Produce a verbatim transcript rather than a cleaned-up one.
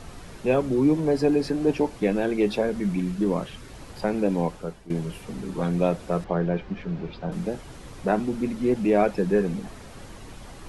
Ya bu uyum meselesinde çok genel geçer bir bilgi var. Sen de muhakkak duymuşsundur. Ben de hatta paylaşmışımdır sende. Ben bu bilgiye biat ederim ya.